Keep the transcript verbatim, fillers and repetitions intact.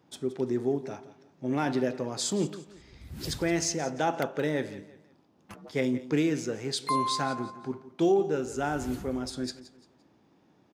para eu poder voltar. Vamos lá, direto ao assunto? Vocês conhecem a Dataprev, que é a empresa responsável por todas as informações